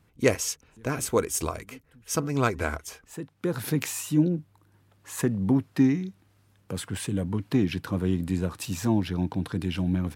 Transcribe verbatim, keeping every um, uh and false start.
Yes, that's what it's like. Something like that. Cette perfection, cette beauté, parce que c'est la beauté. J'ai travaillé avec des artisans, j'ai rencontré des gens merveilleux.